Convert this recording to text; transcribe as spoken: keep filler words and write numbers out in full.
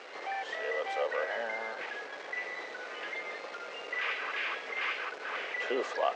see what's over here. Two fly.